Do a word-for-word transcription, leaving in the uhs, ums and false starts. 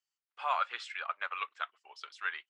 part of history that I've never looked at before. So it's really